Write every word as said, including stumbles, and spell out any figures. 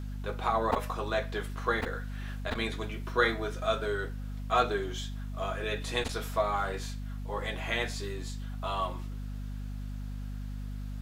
the power of collective prayer. That means when you pray with other others, uh, it intensifies or enhances um,